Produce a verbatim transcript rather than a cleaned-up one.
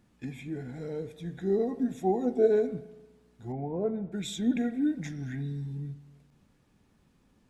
If you have to go before then, go on in pursuit of your dream.